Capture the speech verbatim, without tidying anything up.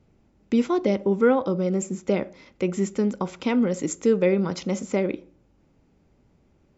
Before that overall awareness is there, the existence of cameras is still very much necessary.